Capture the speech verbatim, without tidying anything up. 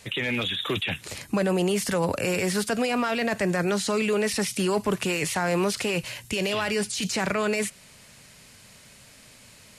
a quienes nos escuchan. Bueno, ministro, eh, es usted muy amable en atendernos hoy lunes festivo porque sabemos que tiene varios chicharrones